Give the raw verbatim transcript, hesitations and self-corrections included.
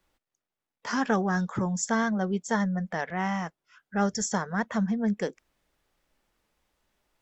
ถ้าเราวางโครงสร้างและวิจารณ์มันแต่แรกเราจะสามารถทำให้มันเกิด